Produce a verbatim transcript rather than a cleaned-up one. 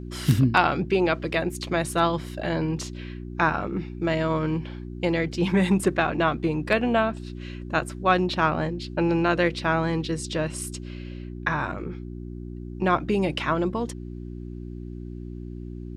um, being up against myself and um, my own inner demons about not being good enough. That's one challenge. And another challenge is just um, not being accountable to